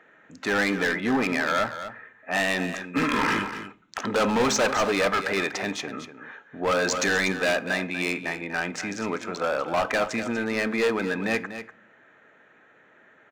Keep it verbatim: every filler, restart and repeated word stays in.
during their Ewing era, and the most I probably ever paid attention was during that ninety-eight ninety-nine season, which was a lockout season in the N B A when the Knicks